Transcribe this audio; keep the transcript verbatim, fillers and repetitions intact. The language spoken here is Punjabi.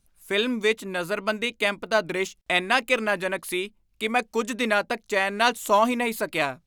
ਫ਼ਿਲਮ ਵਿੱਚ ਨਜ਼ਰਬੰਦੀ ਕੈਂਪ ਦਾ ਦ੍ਰਿਸ਼ ਇੰਨਾ ਘਿਰਨਾਜਨਕ ਸੀ ਕਿ ਮੈਂ ਕੁੱਝ ਦਿਨਾਂ ਤੱਕ ਚੈਨ ਨਾਲ ਸੌਂ ਹੀ ਨਹੀਂ ਸਕਿਆ।